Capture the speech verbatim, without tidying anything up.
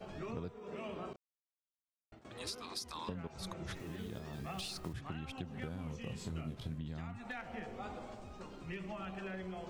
Mně z toho stalo. Ten byl zkouškový a další zkouškový ještě bude, ale to asi hodně předbíhám.